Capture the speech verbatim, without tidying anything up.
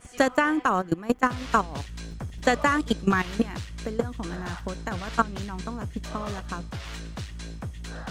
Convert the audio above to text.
จะจ้างต่อหรือไม่จ้างต่อจะจ้างอีกไหมเนี่ยเป็นเรื่องของอนาคตแต่ว่าตอนนี้น้องต้องรับผิดชอบแล้วครับ